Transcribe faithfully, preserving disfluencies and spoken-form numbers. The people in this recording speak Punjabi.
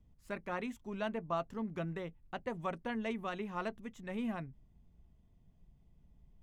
ਸਰਕਾਰੀ ਸਕੂਲਾਂ ਦੇ ਬਾਥਰੂਮ ਗੰਦੇ ਅਤੇ ਵਰਤਣ ਲਈ ਵਾਲੀ ਹਾਲਤ ਵਿੱਚ ਨਹੀਂ ਹਨ।